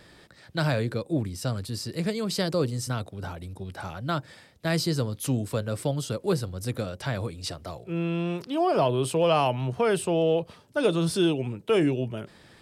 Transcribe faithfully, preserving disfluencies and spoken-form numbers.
那还有一个物理上的，就是诶，因为现在都已经是纳古塔、灵古塔，那那一些什么祖坟的风水，为什么这个它也会影响到我？嗯，因为老实说啦，我们会说那个就是我们对于我们